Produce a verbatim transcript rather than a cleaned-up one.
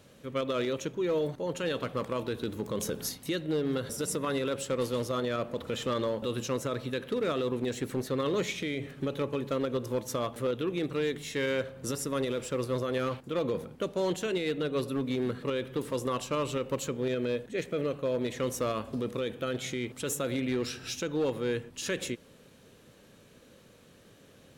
Wypowiadali, oczekują połączenia tak naprawdę tych dwóch koncepcji. W jednym zdecydowanie lepsze rozwiązania podkreślano dotyczące architektury, ale również i funkcjonalności metropolitalnego dworca. W drugim projekcie zdecydowanie lepsze rozwiązania drogowe. To połączenie jednego z drugim projektów oznacza, że potrzebujemy gdzieś pewno około miesiąca, by projektanci przedstawili już szczegółowy trzeci